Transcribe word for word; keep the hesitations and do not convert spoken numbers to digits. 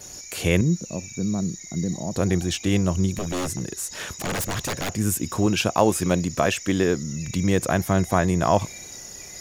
kennt, auch wenn man an dem Ort, an dem sie stehen, noch nie gewesen ist. Aber das macht ja gerade dieses Ikonische aus. Ich meine, die Beispiele, die mir jetzt einfallen, fallen Ihnen auch